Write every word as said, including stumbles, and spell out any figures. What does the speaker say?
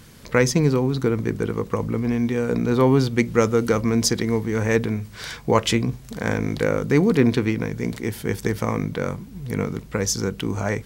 Pricing is always going to be a bit of a problem in India, and there's always big brother government sitting over your head and watching, and uh, they would intervene, I think, if, if they found uh, you know, the prices are too high.